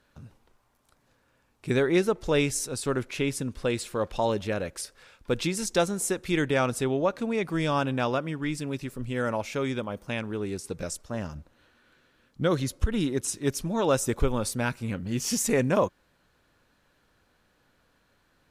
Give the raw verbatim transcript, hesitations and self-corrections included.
Okay, there is a place, a sort of chastened place for apologetics. But Jesus doesn't sit Peter down and say, well, what can we agree on? And now let me reason with you from here, and I'll show you that my plan really is the best plan. No, he's pretty, it's it's more or less the equivalent of smacking him. He's just saying, no.